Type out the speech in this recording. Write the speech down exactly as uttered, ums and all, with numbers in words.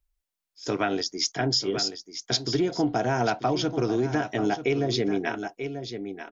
Salvant les distàncies, es podria comparar a la pausa produïda en la ela geminal.